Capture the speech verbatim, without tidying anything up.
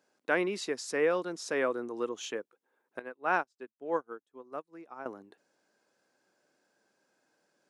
Dionysia sailed and sailed in the little ship, and at last it bore her to a lovely island.